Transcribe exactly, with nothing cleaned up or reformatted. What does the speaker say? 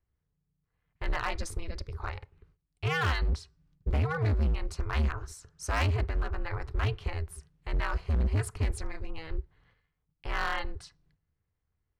and that I just needed to be quiet. And they were moving into my house. So I had been living there with my kids, and now him and his kids are moving in. And